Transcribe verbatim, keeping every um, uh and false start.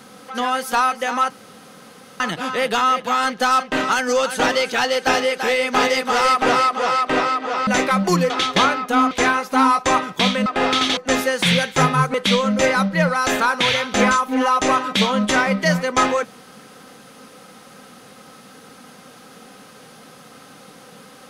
No stop them at they gone on top and roads radical the cream and the crap like a bullet on top can't stop coming this is straight from a good tune we a play rasta know them can't flop don't try this them a good